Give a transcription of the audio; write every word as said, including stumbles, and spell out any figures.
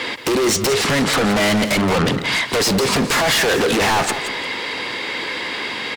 It is different for men and women. There's a different pressure that you have